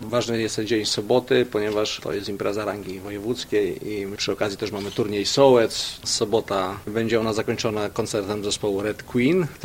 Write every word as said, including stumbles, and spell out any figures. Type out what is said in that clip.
Ważny jest dzień soboty, ponieważ to jest impreza rangi wojewódzkiej i przy okazji też mamy turniej Sołec. Sobota będzie ona zakończona koncertem zespołu Red Queen.